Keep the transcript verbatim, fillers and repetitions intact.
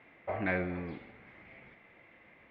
នៅ